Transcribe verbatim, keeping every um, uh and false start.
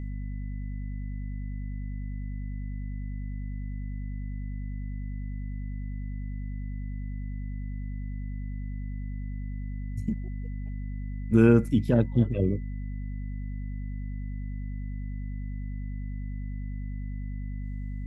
Evet, iki hakkım kaldı.